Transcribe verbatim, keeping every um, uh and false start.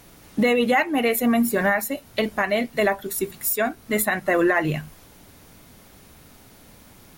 De Villar merece mencionarse el panel de la Crucifixión de Santa Eulalia.